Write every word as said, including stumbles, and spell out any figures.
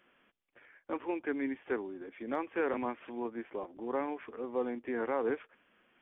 În fruntea Ministerului de Finanțe a rămas Vladislav Goranov, Valentin Radev,